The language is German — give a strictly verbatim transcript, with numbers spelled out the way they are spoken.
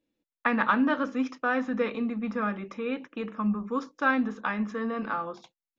Eine andere Sichtweise der Individualität geht vom Bewusstsein des Einzelnen aus.